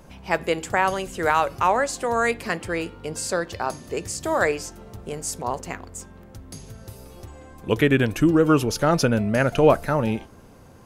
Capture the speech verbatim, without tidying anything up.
have been traveling throughout our story country in search of big stories in small towns. Located in Two Rivers, Wisconsin and Manitowoc County,